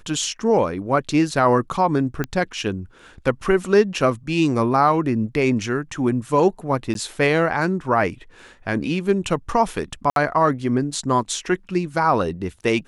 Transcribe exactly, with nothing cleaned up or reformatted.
destroy what is our common protection, the privilege of being allowed in danger to invoke what is fair and right, and even to profit by arguments not strictly valid if they